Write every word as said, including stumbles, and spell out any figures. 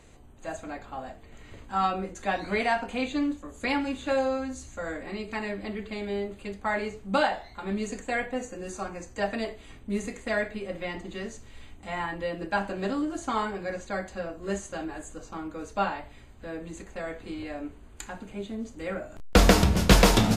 That's what I call it. Um, it's got great applications for family shows, for any kind of entertainment, kids' parties, but I'm a music therapist, and this song has definite music therapy advantages. And in about the middle of the song, I'm going to start to list them as the song goes by, the music therapy um, applications thereof.